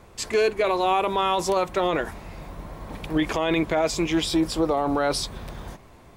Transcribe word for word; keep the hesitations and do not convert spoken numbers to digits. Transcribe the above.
It's good, got a lot of miles left on her. Reclining passenger seats with armrests.